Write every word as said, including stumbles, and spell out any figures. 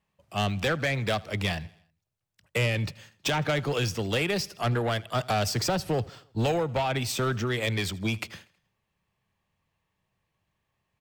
Um, they're banged up again. And Jack Eichel is the latest, underwent uh, successful lower body surgery and is weak